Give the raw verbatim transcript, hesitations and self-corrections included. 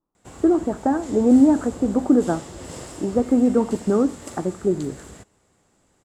Selon certains, les Némiens appréciaient beaucoup le vin. Ils accueillaient donc l'hypnose avec plaisir.